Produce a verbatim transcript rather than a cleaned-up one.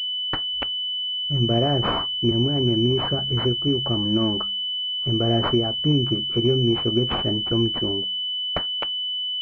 Embaraasi n'emwe aha nyamaishwa ezirikwiruka munonga. Embaraasi ya pinki eri omu maisho g'ekishushani ky'omucungwa.